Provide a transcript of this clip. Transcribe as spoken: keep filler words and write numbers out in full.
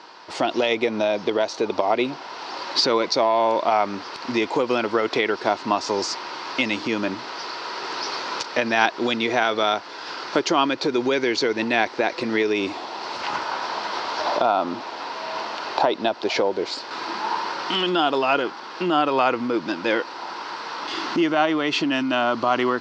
front leg and the, the rest of the body. So it's all um, the equivalent of rotator cuff muscles in a human. And that when you have a, a trauma to the withers or the neck, that can really um, tighten up the shoulders. Not a lot of not a lot of movement there. The evaluation and the bodywork